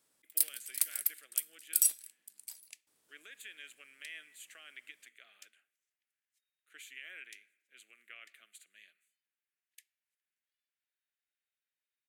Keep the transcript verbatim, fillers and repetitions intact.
And so you're going to have different languages. Religion is when man's trying to get to God. Christianity is when God comes to man.